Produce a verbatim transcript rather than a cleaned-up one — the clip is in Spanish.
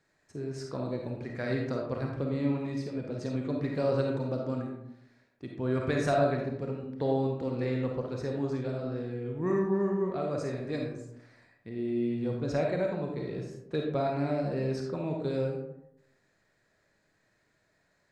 Entonces, como que complicadito. Por ejemplo, a mí en un inicio me parecía muy complicado hacerlo con Bad Bunny. Tipo, yo pensaba que el tipo era un tonto, lelo, porque hacía música, ¿no? De algo así, ¿me entiendes? Y yo pensaba que era como que este pana es como que